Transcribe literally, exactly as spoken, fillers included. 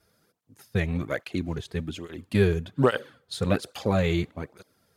thing that that keyboardist did was really good. Right. So let's play like the